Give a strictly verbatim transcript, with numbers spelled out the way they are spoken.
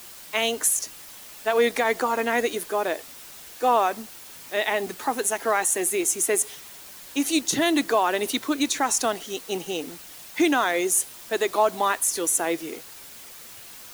angst, that we would go, God, I know that you've got it. God, and the prophet Zechariah says this, he says, if you turn to God and if you put your trust on in him, who knows but that God might still save you.